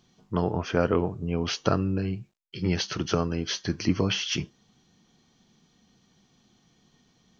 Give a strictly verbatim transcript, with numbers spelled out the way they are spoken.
mą ofiarą nieustannej i niestrudzonej wstydliwości.